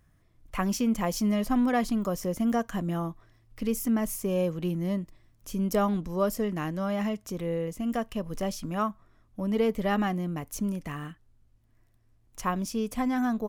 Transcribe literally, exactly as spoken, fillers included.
당신 자신을 선물하신 것을 생각하며 크리스마스에 우리는 진정 무엇을 나누어야 할지를 생각해 보자시며 오늘의 드라마는 마칩니다. 잠시 찬양 한 곡